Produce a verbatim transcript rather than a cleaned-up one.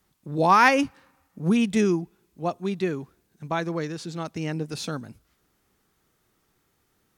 why we do what we do. And by the way, this is not the end of the sermon.